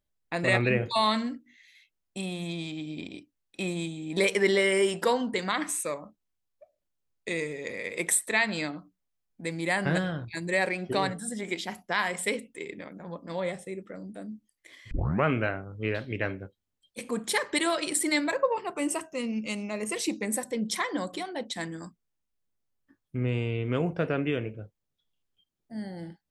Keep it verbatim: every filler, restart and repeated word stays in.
Andrea, Andrea. Rincón, y, y le, le dedicó un temazo eh, extraño de Miranda ah, a Andrea Rincón. Sí. Entonces dije, ya está, es este, no, no, no voy a seguir preguntando. Banda Miranda. Escuchá, pero sin embargo vos no pensaste en, en Ale Sergi, pensaste en Chano. ¿Qué onda Chano? Me, me gusta Tambiónica. Mm.